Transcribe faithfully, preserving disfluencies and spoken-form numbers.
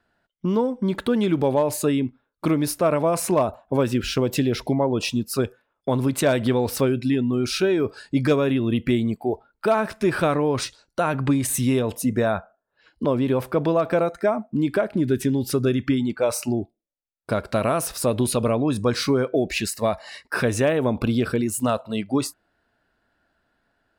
Но никто не любовался им, кроме старого осла, возившего тележку молочницы. Он вытягивал свою длинную шею и говорил репейнику: «Как ты хорош, так бы и съел тебя». Но веревка была коротка, никак не дотянуться до репейника ослу. Как-то раз в саду собралось большое общество. К хозяевам приехали знатные гости.